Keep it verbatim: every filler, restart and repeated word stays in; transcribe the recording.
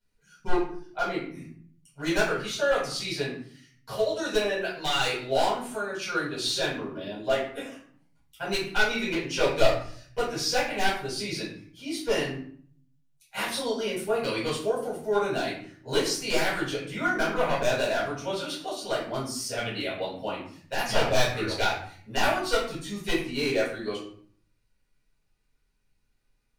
who, I mean, remember, he started out the season colder than my lawn furniture in December, man. Like, I mean, I'm even getting choked up. But the second half of the season, he's been absolutely in fuego. He goes four for four tonight, lifts the average up. Do you remember how bad that average was? It was close to like one seventy at one point. That's how bad things got. Now it's up to two fifty-eight after he goes